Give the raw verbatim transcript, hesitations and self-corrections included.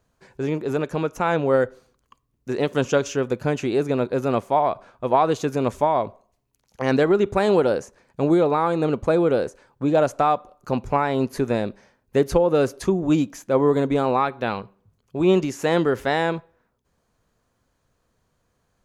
There's going to come a time where the infrastructure of the country is going to is going to fall. Of all this shit's going to fall. And they're really playing with us. And we're allowing them to play with us. We got to stop complying to them. They told us two weeks that we were going to be on lockdown. We in December, fam.